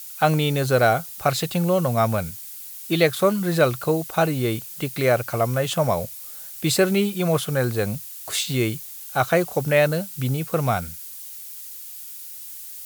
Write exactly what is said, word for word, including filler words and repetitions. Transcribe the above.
आंनि नोजोरा फारसेथिंल' नङामोन, इलेक्सन रिजाल्टखौ फारियै डिक्लेयार खालामनाय समाव बिसोरनि इम'सनेलजों खुसियै आखाय खबनायानो बिनि फोरमान।